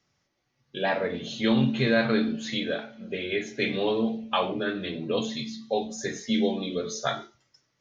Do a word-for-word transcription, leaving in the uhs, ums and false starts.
La religión queda reducida, de este modo, a una neurosis obsesiva universal.